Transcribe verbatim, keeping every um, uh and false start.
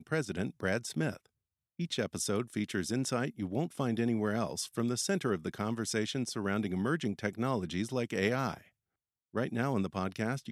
President Brad Smith. Each episode features insight you won't find anywhere else from the center of the conversation surrounding emerging technologies like A I. Right now in the podcast,